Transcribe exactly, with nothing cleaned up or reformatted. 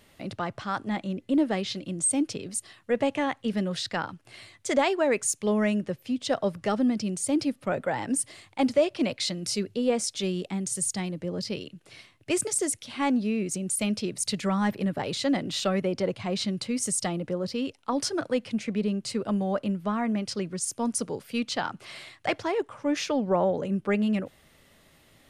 by partner in innovation incentives, Rebecca Ivanushka. Today we're exploring the future of government incentive programs and their connection to E S G and sustainability. Businesses can use incentives to drive innovation and show their dedication to sustainability, ultimately contributing to a more environmentally responsible future. They play a crucial role in bringing an